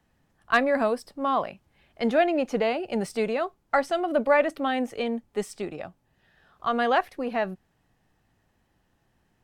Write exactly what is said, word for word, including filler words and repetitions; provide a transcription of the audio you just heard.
I'm your host, Molly, and joining me today in the studio are some of the brightest minds in this studio. On my left, we have